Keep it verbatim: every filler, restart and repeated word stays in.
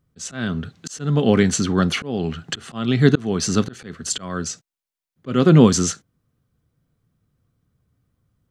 The sound, cinema audiences were enthralled to finally hear the voices of their favourite stars. But other noises